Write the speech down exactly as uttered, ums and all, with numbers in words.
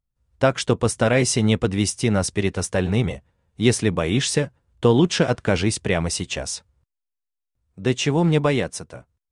Так что постарайся не подвести нас перед остальными. Если боишься, то лучше откажись прямо сейчас. Да чего мне бояться-то?